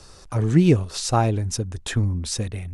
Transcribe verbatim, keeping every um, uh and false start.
A real silence of the tomb set in.